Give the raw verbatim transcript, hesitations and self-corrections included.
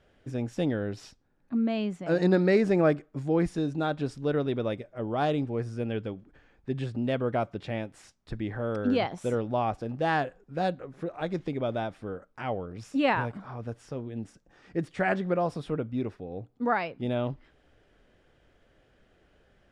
amazing singers. Amazing. Uh, and amazing, like, voices, not just literally, but, like, a writing voices in there that, that just never got the chance to be heard. Yes. That are lost. And that, that for, I could think about that for hours. Yeah. Like, oh, that's so... Ins- it's tragic, but also sort of beautiful. Right. You know?